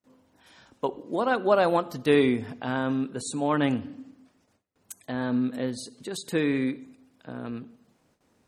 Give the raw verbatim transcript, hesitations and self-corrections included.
But what I what I want to do um, this morning um, is just to um,